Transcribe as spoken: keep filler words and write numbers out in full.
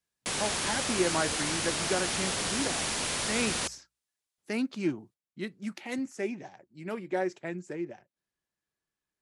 How happy am I for you that you got a chance to do that? Thanks. Thank you. You you can say that. You know, you guys can say that.